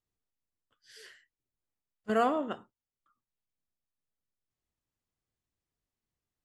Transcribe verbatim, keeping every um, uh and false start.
Prova.